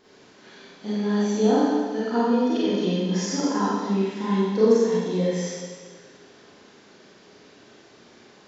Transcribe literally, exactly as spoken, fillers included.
and last year the community again was sought out to refine those ideas